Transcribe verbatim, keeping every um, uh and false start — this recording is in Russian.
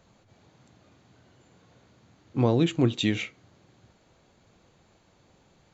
малыш мультиш